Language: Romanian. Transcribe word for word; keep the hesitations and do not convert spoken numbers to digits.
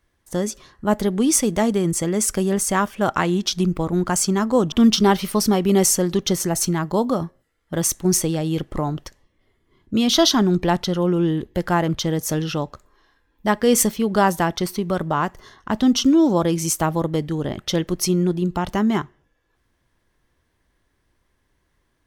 Astăzi va trebui să-i dai de înțeles că el se află aici din porunca sinagogii. Atunci n-ar fi fost mai bine să-l duceți la sinagogă? Răspunse Iair prompt. Mie și așa nu-mi place rolul pe care îmi cereți să-l joc. Dacă e să fiu gazda acestui bărbat, atunci nu vor exista vorbe dure, cel puțin nu din partea mea.